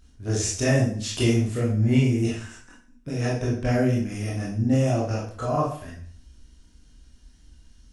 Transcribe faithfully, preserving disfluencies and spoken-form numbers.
The stench came from me. They had to bury me in a nailed-up coffin.